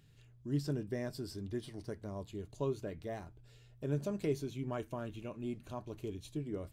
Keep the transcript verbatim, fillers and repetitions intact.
Recent advances in digital technology have closed that gap, and in some cases you might find you don't need complicated studio